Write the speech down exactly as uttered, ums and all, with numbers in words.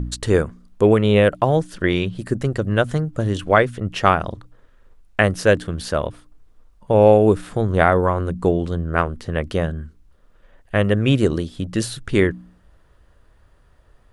too. But when he had all three, he could think of nothing but his wife and child, and said to himself, "Oh, if only I were on the Golden Mountain again." And immediately he disappeared.